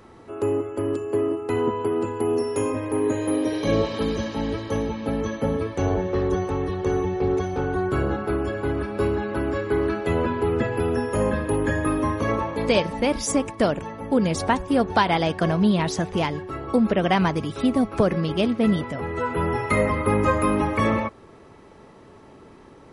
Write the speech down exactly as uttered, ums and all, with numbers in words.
Tercer sector, un espacio para la economía social. Un programa dirigido por Miguel Benito.